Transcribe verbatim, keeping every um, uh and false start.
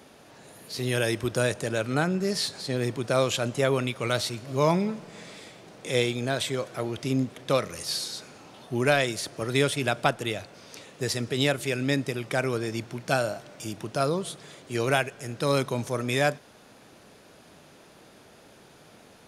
Señora diputada Estela Hernández, señores diputados Santiago Nicolás Sigón e Ignacio Agustín Torres, juráis por Dios y la patria desempeñar fielmente el cargo de diputada y diputados y obrar en todo de conformidad